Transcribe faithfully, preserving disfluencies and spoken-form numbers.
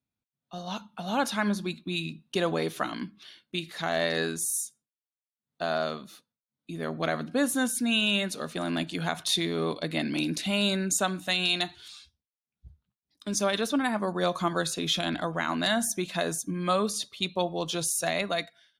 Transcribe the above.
a lot, a lot of times we, we get away from because of either whatever the business needs or feeling like you have to, again, maintain something. And so I just want to have a real conversation around this because most people will just say like,